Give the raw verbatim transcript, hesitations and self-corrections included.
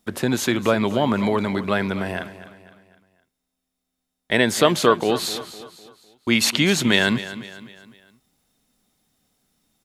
a tendency to blame the woman more than we blame the man. And in some circles, we excuse men